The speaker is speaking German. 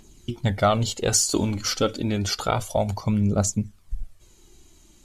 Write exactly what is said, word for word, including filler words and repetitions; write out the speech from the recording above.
Gegner gar nicht erst so ungestört in den Strafraum kommen lassen.